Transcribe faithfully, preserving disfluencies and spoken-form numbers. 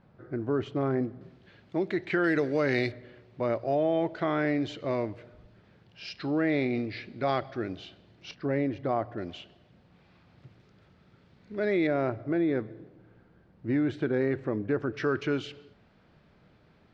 in verse nine, don't get carried away by all kinds of strange doctrines. Strange doctrines. Many, uh, many uh, views today from different churches